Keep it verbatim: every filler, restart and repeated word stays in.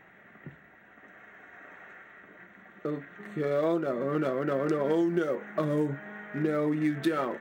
Okay, oh no, oh no, oh no, oh no, oh no, oh no, you don't.